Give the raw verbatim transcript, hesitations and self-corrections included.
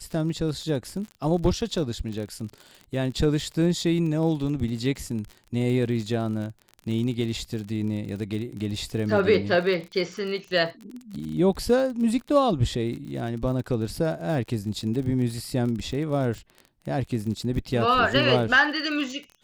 sistemli çalışacaksın ama boşa çalışmayacaksın. Yani çalıştığın şeyin ne olduğunu bileceksin. Neye yarayacağını, neyini geliştirdiğini ya da gel- geliştiremediğini. Tabii tabii kesinlikle. Yoksa müzik doğal bir şey. Yani bana kalırsa herkesin içinde bir müzisyen bir şey var. Herkesin içinde bir tiyatrocu var. Evet var. Ben de de müzik